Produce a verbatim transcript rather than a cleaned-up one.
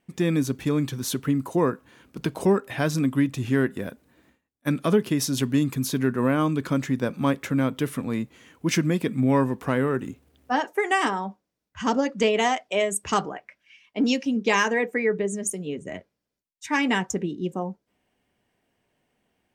LinkedIn is appealing to the Supreme Court, but the court hasn't agreed to hear it yet. And other cases are being considered around the country that might turn out differently, which would make it more of a priority. But for now, public data is public, and you can gather it for your business and use it. Try not to be evil.